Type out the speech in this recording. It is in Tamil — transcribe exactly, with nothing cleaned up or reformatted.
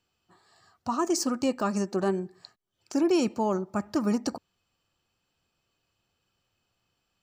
பாதி சுருட்டிய காகிதத்துடன் திருடியைப் போல் பட்டு வெடித்து